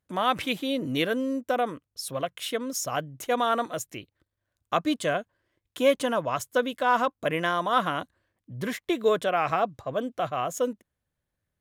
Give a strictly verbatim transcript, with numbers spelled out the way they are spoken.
अस्माभिः निरन्तरं स्वलक्ष्यं साध्यमानम् अस्ति, अपि च केचन वास्तविकाः परिणामाः दृष्टिगोचराः भवन्तः सन्ति।